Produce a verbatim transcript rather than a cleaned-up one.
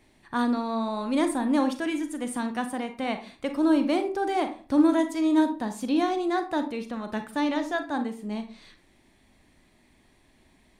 あのー、皆さんねお一人ずつで参加されて、でこのイベントで友達になった、知り合いになったっていう人もたくさんいらっしゃったんですね。